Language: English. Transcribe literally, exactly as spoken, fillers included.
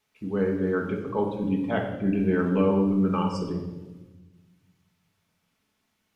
where they are difficult to detect due to their low luminosity.